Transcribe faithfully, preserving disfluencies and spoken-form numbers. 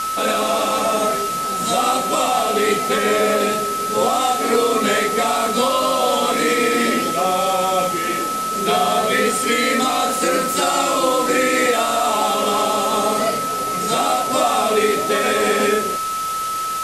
Zapalite vatru neka gori, da bi, da bi svima srca ugrijala. Zapalite